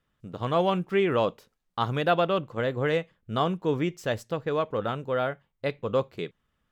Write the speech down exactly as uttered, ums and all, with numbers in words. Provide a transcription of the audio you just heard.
ধনৱন্ত্ৰী ৰথঃ আহমেদাবাদত ঘৰে ঘৰে নন কভিড স্বাস্থ্য সেৱা প্ৰদান কৰাৰ এক পদক্ষেপ